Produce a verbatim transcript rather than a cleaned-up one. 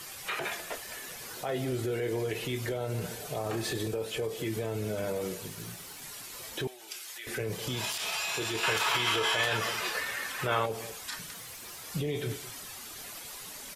I use the regular heat gun. Uh, this is industrial heat gun. Uh, two different heats, two different speeds of fan. Now, you need to